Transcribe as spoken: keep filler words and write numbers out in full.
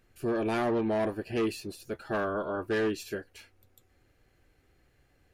For allowable modifications to the car are very strict.